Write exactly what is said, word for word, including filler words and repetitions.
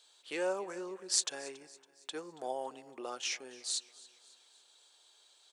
Here will we stay till morning blushes.